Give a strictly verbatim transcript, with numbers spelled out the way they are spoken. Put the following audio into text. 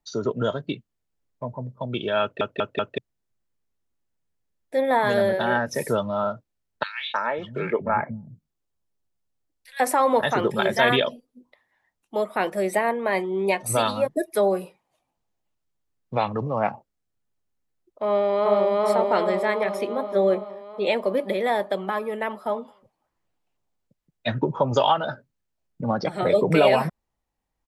sử dụng được ấy chị, không không không bị ờ, kiểu, kiểu, kiểu, kiểu, tức là nên là người ta sẽ thường ờ, tái sử dụng lại, tức là sau một tái sử khoảng dụng thời lại giai gian điệu. một khoảng thời gian mà nhạc sĩ Vâng, mất rồi. vâng đúng rồi ạ. Ờ, sau khoảng thời gian nhạc sĩ mất rồi thì em có biết đấy là tầm bao nhiêu năm không? Em cũng không rõ nữa, nhưng mà chắc Ờ, phải ok cũng lâu ạ. lắm.